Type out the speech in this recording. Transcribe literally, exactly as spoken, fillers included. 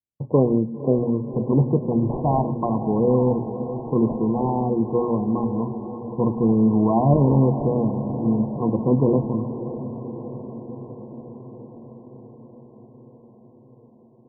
Ok, eh, te tienes que pensar para poder solucionar y todo lo demás, ¿no? Porque jugar debe ser, eh, aunque sea el teléfono.